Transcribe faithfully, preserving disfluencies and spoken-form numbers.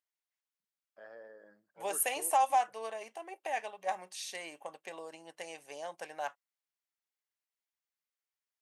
É, Você em Salvador aí também pega lugar muito cheio, quando o Pelourinho tem evento ali na